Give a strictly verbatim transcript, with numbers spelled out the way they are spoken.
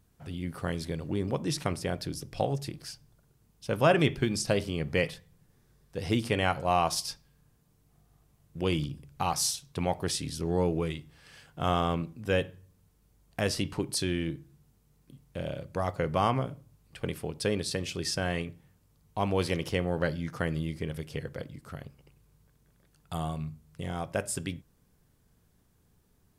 the Ukraine's going to win. What this comes down to is the politics. So Vladimir Putin's taking a bet that he can outlast we, us, democracies, the royal we, um, that as he put to uh, Barack Obama in twenty fourteen, essentially saying, I'm always going to care more about Ukraine than you can ever care about Ukraine. Um, now, that's the big